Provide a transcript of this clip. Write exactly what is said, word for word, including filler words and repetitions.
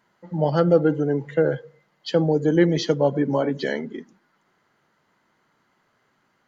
مهمه بدونیم که چه مدلی میشه با بیماری جنگید.